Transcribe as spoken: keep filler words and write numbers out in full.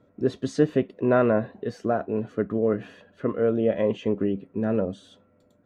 The specific "nana" is Latin for dwarf, from earlier Ancient Greek "nanos".